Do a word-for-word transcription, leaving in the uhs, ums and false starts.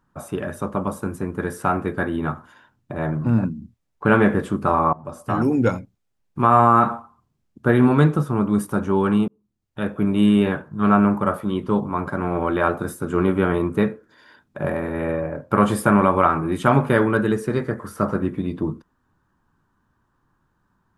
Sì, è stata abbastanza interessante e carina. Ehm, Mm. Quella mi è piaciuta È abbastanza. lunga? Ma per il momento sono due stagioni, e quindi non hanno ancora finito, mancano le altre stagioni ovviamente, eh, però ci stanno lavorando. Diciamo che è una delle serie che è costata di più di tutte.